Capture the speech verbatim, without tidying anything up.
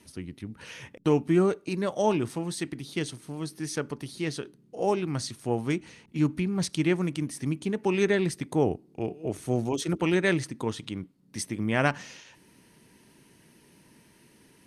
στο YouTube, το οποίο είναι όλοι, ο φόβος της επιτυχίας, ο φόβος της αποτυχίας, όλοι μας οι φόβοι οι οποίοι μας κυριεύουν εκείνη τη στιγμή και είναι πολύ ρεαλιστικό. Ο, ο φόβος είναι πολύ ρεαλιστικός εκείνη τη στιγμή, άρα